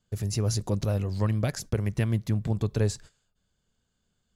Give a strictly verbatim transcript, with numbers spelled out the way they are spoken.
defensivas en contra de los running backs. Permitían veintiuno punto tres